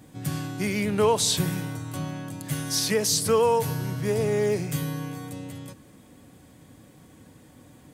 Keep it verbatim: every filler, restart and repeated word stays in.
y no sé si estoy bien.